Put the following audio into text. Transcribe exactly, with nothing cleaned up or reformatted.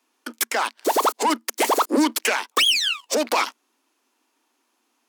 утка, утка, утка, хопа.